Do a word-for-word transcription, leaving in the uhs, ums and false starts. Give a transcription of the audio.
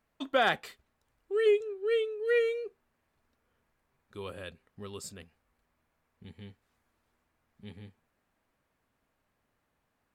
Look back. Ring, ring, ring. Go ahead. We're listening. Mm-hmm. Mm-hmm.